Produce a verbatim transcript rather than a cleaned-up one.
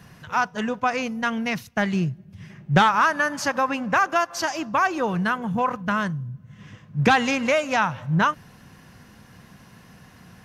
at lupain ng Neftali, daanan sa gawing dagat sa ibayo ng Jordan, Galilea ng